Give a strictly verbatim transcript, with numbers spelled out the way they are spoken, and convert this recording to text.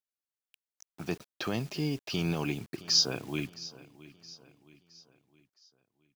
The twenty eighteen Olympics will